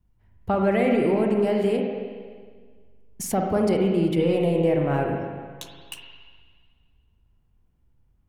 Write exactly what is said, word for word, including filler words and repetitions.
Fabrairu wodi nyalde sappo e ɗiɗi jowenayi nder maaru.